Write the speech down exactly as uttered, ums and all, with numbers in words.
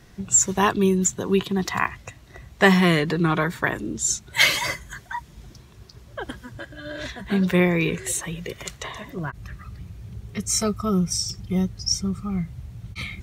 So that means that we can attack the head, not our friends. I'm very excited. It's so close, yet so far.